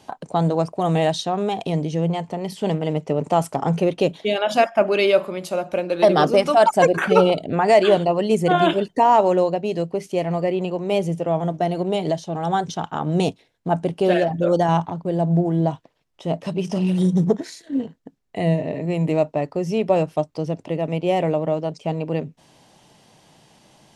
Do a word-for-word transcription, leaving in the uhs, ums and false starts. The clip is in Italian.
quando qualcuno me le lasciava a me, io non dicevo niente a nessuno e me le mettevo in tasca, anche perché, Sì, a una certa pure io ho cominciato a prendere eh, tipo ma per sotto forza, banco. perché magari io andavo lì, servivo il tavolo, capito? E questi erano carini con me, si trovavano bene con me e lasciavano la mancia a me, ma perché io gliela devo Certo. dare a quella bulla? Cioè, capito? Eh, quindi vabbè, così poi ho fatto sempre cameriere, ho lavorato tanti anni pure